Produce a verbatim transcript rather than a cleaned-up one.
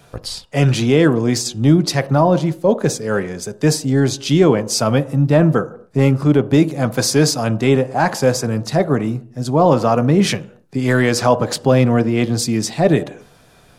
N G A released new technology focus areas at this year's GeoInt Summit in Denver. They include a big emphasis on data access and integrity, as well as automation. The areas help explain where the agency is headed.